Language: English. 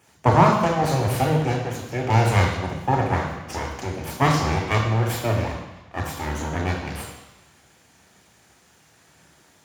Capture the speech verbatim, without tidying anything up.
The white thing was in the same gate as a few days after with a photograph, taken especially at North Studio, upstairs in the Nicholas.